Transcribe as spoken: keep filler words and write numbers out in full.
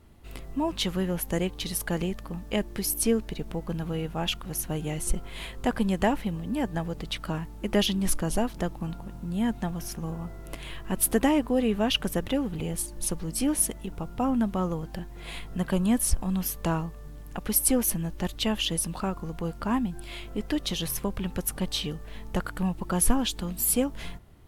Молча вывел старик через калитку и отпустил перепуганного Ивашку восвояси, так и не дав ему ни одного тычка и даже не сказав вдогонку ни одного слова. От стыда и горя Ивашка забрел в лес, заблудился и попал на болото. Наконец он устал, опустился на торчавший из мха голубой камень и тотчас же с воплем подскочил, так как ему показалось, что он сел